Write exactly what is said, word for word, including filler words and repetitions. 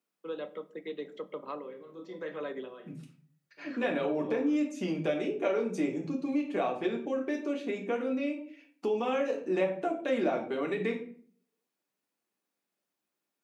Laptop থেকে ডেস্কটপটা ভালো, এখন তো চিন্তায় ফেলাই দিলাম ভাই। না না ওটা নিয়ে চিন্তা নেই, কারণ যেহেতু তুমি ট্রাভেল করবে তো সেই কারণে তোমার ল্যাপটপটাই লাগবে, মানে